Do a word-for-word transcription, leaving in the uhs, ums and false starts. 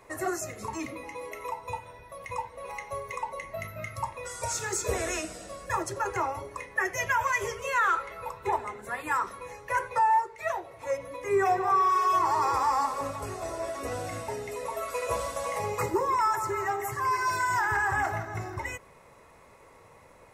跳是皮的，笑死你咧！哪有这巴头？内底哪有我形影？我嘛唔知影，甲道长现着啊！